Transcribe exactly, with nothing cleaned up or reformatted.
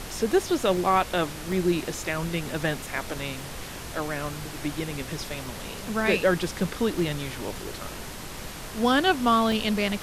So this was a lot of really astounding events happening around the beginning of his family. Right. That are just completely unusual for the time. One of Molly and Banneker